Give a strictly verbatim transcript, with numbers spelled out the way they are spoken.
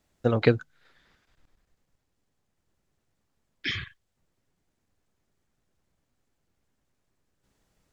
انا كده.